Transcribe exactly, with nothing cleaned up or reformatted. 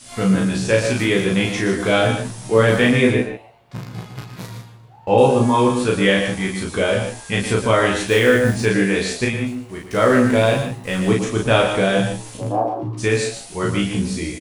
from the necessity of the nature of God, or of any of the all the modes of the attributes of God, insofar as they are considered as things which are in God, and which without God exist or be conceived.